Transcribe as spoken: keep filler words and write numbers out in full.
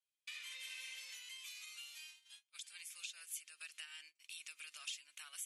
Poštovani slušalci, dobar dan i dobrodošli na Talas